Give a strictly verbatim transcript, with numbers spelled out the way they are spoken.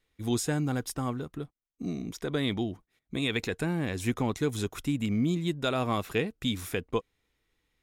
Vos scènes dans la petite enveloppe, là, hum, c'était bien beau. Mais avec le temps, à ce vieux compte-là vous a coûté des milliers de dollars en frais, puis vous faites pas